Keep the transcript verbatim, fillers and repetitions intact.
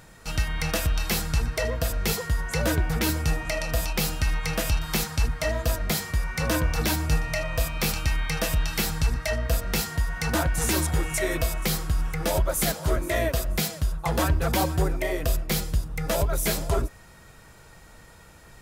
I wonder about